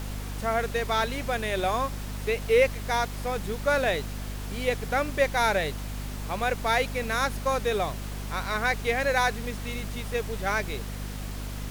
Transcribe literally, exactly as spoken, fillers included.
छहरदेवाली बनेलहुँ से एक कातसँ झुकल अछि। ई एकदम बेकार अछि। हमर पाइके नाश कऽ देलहुँ आ अहाँ केहन राजमिस्त्री छी से बुझा गेल।